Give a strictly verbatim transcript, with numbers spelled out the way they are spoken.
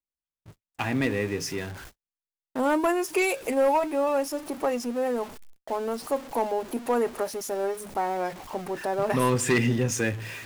A M D decía. Ah, bueno, es que luego yo esos tipos de cifras lo conozco como un tipo de procesadores para computadoras. No, sí, ya sé.